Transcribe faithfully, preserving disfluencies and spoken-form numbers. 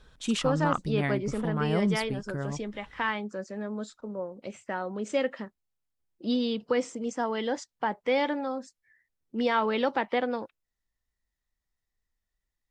chicosas y después yo siempre han vivido allá y nosotros siempre acá, entonces no hemos como estado muy cerca. Y pues mis abuelos paternos, mi abuelo paterno